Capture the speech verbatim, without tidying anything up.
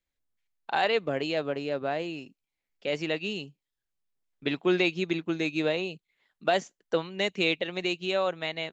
अरे बढ़िया बढ़िया भाई। कैसी लगी? बिल्कुल देखी, बिल्कुल देखी भाई। बस तुमने थिएटर में देखी है और मैंने